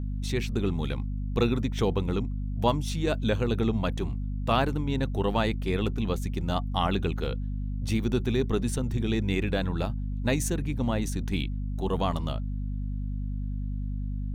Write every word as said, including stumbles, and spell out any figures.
സവിശേഷതകൾ മൂലം പ്രകൃതിക്ഷോഭങ്ങളും വംശീയ ലഹളകളും മറ്റും താരതമ്യേന കുറവായ കേരളത്തിൽ വസിക്കുന്ന ആളുകൾക്ക് ജീവിതത്തിലെ പ്രതിസന്ധികളെ നേരിടാനുള്ള നൈസർഗികമായ സിദ്ധി കുറവാണെന്ന്